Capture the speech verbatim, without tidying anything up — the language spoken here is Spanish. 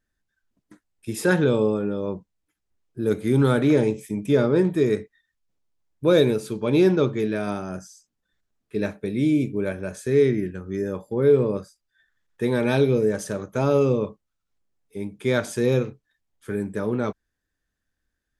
Quizás lo, lo, lo que uno haría instintivamente, bueno, suponiendo que las, que las películas, las series, los videojuegos tengan algo de acertado en qué hacer frente a una